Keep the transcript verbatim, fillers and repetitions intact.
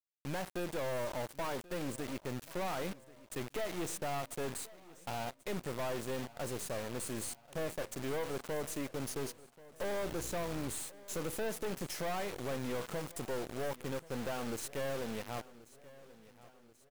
method or, or five things that you can try to get you started uh, improvising, as I say, and this is perfect to do over the chord sequences or the songs. So the first thing to try when you're comfortable walking up and down the scale and you have